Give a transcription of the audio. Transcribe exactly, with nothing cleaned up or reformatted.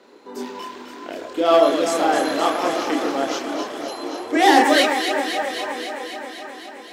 Alright, go this side, not concentrate too much. But yeah, it's like